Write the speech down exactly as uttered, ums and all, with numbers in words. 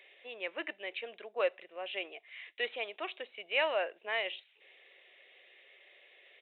менее выгодное, чем другое предложение. То есть я не то, что сидела, знаешь,